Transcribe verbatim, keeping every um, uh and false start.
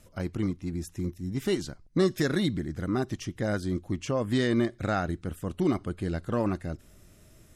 ai primitivi istinti di difesa. Nei terribili, drammatici casi in cui ciò avviene, rari per fortuna, poiché la cronaca